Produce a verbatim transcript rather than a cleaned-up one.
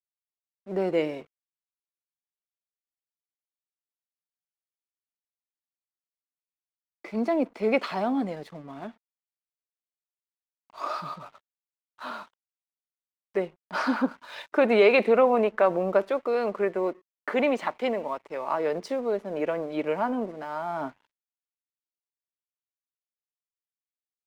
네네. 굉장히 되게 다양하네요 정말. 네. 그래도 얘기 들어보니까 뭔가 쪼끔 그래도 그림이 잡히는 것 같아요. '아 연출부에서는 이런 일을 하는구나.'